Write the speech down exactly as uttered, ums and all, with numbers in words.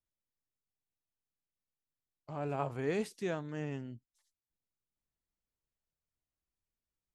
A la bestia, men.